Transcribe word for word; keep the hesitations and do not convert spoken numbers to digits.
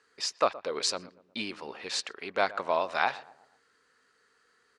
I thought there was some evil history back of all that.